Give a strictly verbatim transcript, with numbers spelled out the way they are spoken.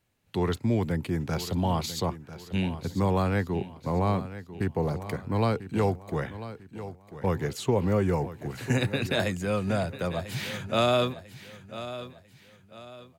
kulttuurista muutenkin tässä maassa. Mm. Että me ollaan niinku, me ollaan pipolätkä. Me ollaan joukkue. Oikeesti, Suomi on joukkue. Näin se on nähtävä. Uh, uh, uh,